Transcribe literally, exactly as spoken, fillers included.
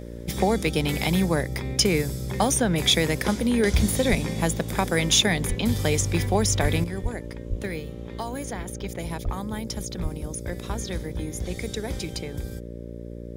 before beginning any work. two. Also make sure the company you are considering has the proper insurance in place before starting your work. three. Always ask if they have online testimonials or positive reviews they could direct you to.